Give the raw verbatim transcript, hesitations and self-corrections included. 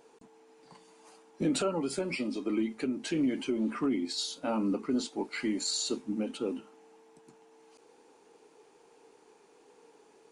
The internal dissensions of the League continued to increase, and the principal chiefs submitted.